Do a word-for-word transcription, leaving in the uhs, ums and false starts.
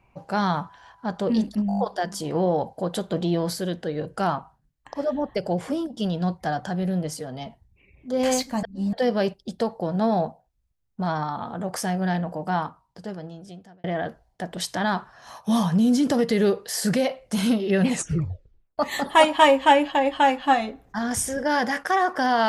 とか、あと、いとうんうん。こたちをこうちょっと利用するというか、子供ってこう雰囲気に乗ったら食べるんですよね。で、確かに。例えばい、いとこの、まあ、ろくさいぐらいの子が、例えば人参食べられたとしたら、わあ、人参食べてる、すげえって言うんですよ。はいはいはいはいはいはい。さすが、だからか。